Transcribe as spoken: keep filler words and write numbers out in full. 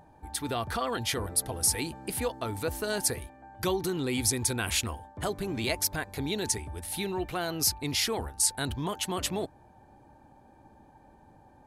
With our car insurance policy if you're over thirty. Golden Leaves International, helping the expat community with funeral plans, insurance, and much, much more.